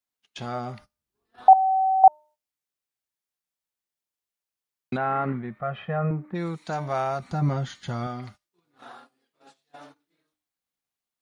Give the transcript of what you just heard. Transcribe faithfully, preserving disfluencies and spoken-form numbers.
Nan vipashyanti utava tamascha.